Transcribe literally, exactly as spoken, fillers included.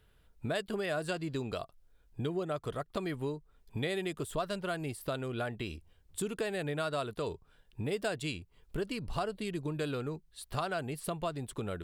మే తుమ్హే ఆజాదీ దూంగా, నువ్వు నాకు రక్తం ఇవ్వు, నేను నీకు స్వాతంత్ర్యాన్ని ఇస్తాను లాంటి చురుకైన నినాదాలతో నేతాజీ ప్రతి భారతీయుడి గుండెల్లోనూ స్థానాన్ని సంపాదించుకున్నాడు.